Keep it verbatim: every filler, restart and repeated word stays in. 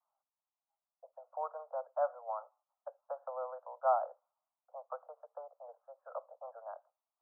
It's important that everyone, especially little guys, can participate in the future of the internet.